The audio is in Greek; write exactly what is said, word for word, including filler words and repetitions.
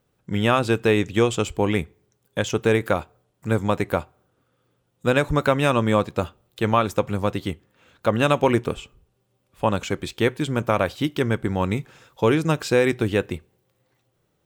Μοιάζετε οι δυο σας πολύ. Εσωτερικά, πνευματικά. Δεν έχουμε καμιά νομιότητα, και μάλιστα πνευματική. Καμιάν απολύτως. Φώναξε ο επισκέπτης με ταραχή και με επιμονή, χωρίς να ξέρει το γιατί.